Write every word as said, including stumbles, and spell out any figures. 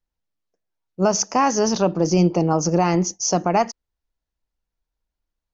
Les cases representen els grans separats